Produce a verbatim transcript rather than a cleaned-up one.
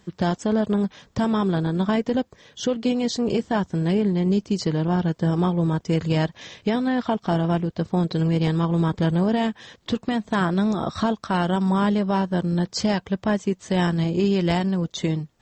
Mutaatsalarının tamamlananı gaýdylyp, şol geňeşiň esasynda gelinen netijeler barada maglumat berilýär. Ýagny Halkara Valuta Fondunyň berýän maglumatlaryna görä, Türkmenistanyň halkara maliýe bazaryna çäkli pozisiýany eýelen üçin